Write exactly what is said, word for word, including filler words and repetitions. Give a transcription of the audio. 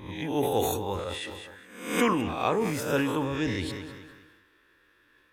চলুন আরো বিস্তারিতভাবে দেখি।